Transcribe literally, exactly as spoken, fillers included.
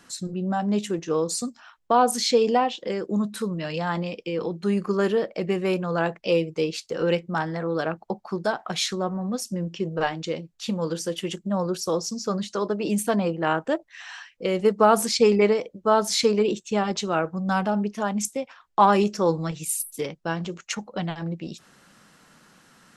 olsun, bilmem ne çocuğu olsun, bazı şeyler e, unutulmuyor. Yani e, o duyguları ebeveyn olarak evde, işte öğretmenler olarak okulda aşılamamız mümkün bence. Kim olursa çocuk, ne olursa olsun, sonuçta o da bir insan evladı. E, ve bazı şeylere bazı şeylere ihtiyacı var. Bunlardan bir tanesi de ait olma hissi. Bence bu çok önemli bir